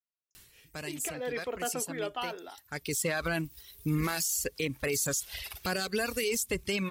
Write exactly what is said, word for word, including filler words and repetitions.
para incentivar precisamente a que se abran más empresas. Para hablar de este tema